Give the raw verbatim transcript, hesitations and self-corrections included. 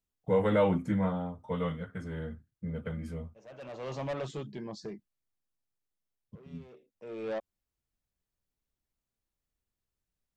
¿Cuál fue la última colonia que se independizó? Exacto, nosotros somos los últimos, sí. Oye, eh,